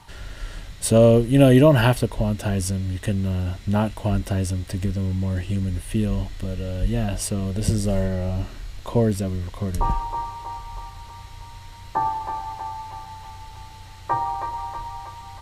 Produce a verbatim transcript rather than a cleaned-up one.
So, you know, you don't have to quantize them. You can uh, not quantize them to give them a more human feel. But uh, yeah, so this is our uh, chords that we recorded.